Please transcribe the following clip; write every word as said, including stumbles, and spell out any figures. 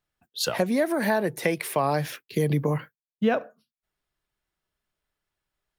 So, have you ever had a Take Five candy bar? Yep.